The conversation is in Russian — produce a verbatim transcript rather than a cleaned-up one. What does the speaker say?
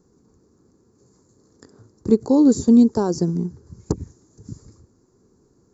приколы с унитазами